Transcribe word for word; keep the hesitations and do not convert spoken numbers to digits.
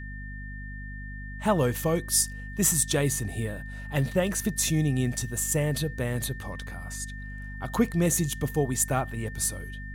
Hello folks, this is Jason here, and thanks for tuning in to the Santa Banter podcast. A quick message before we start the episode.